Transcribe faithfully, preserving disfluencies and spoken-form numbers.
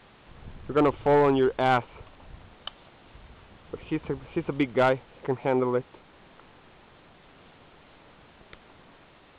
you're gonna fall on your ass. But he's a, he's a big guy, he can handle it.